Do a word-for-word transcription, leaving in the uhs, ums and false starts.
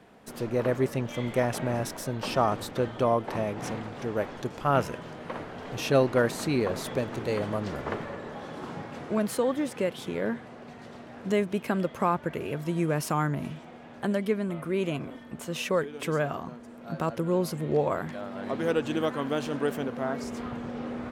To get everything from gas masks and shots to dog tags and direct deposit. Michelle Garcia spent the day among them. When soldiers get here, they've become the property of the U S Army, and they're given a greeting. It's a short drill about the rules of war. Have you heard of Geneva Convention brief in the past?